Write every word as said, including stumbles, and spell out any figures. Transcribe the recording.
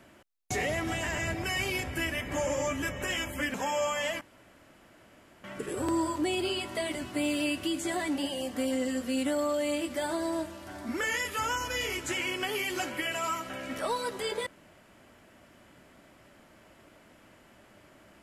रूह मेरी तड़पेगी जाने दिल भी रोएगा, मेरा भी जी नहीं लगना दो दिन।